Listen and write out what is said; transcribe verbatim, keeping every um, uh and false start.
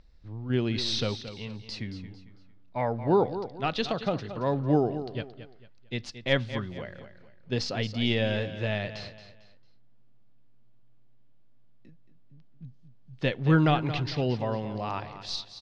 really soak into our world, not just our country, but our world. Yep. It's everywhere. This idea that that we're not in control of our own lives.